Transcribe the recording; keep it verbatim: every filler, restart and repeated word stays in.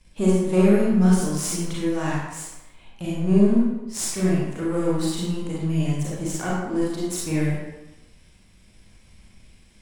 His very muscles seemed to relax, and new strength arose to meet the demands of his uplifted spirit.